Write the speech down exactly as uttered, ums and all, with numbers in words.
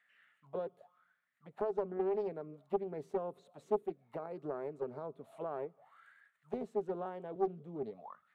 But because I'm learning and I'm giving myself specific guidelines on how to fly, this is a line I wouldn't do anymore.